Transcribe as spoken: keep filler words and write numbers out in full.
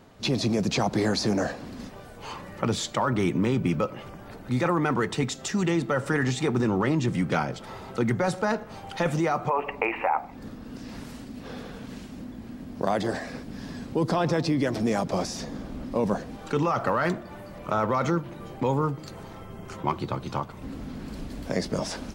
Chance you can get the chopper here sooner. At a Stargate, maybe, but you gotta remember it takes two days by freighter just to get within range of you guys. So your best bet, head for the outpost ASAP. Roger. We'll contact you again from the outpost. Over. Good luck, all right? Uh, Roger, over. Monkey talkie talk. Thanks, Mills.